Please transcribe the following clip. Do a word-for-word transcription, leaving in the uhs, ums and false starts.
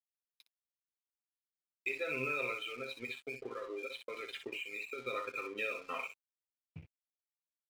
És en una de les zones més concorregudes pels excursionistes de la Catalunya del Nord.